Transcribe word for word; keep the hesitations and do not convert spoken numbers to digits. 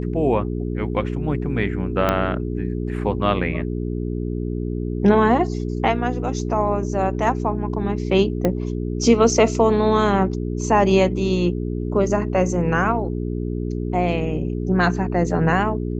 boa. Eu gosto muito mesmo da, de, de forno a lenha. Não é? É mais gostosa, até a forma como é feita. Se você for numa pizzaria de coisa artesanal, é, de massa artesanal,